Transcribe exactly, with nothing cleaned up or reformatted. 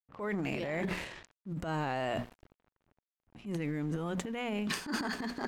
coordinator, yeah. but he's a Groomzilla today.